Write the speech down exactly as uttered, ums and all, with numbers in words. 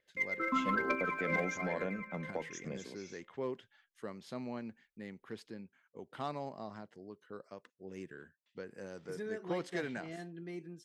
to let it show perquè molts moren en pocs mesos. This is a quote from someone named Kristen O'Connell. I'll have to look her up later. But uh, the, the quote's like good enough. Handmaid's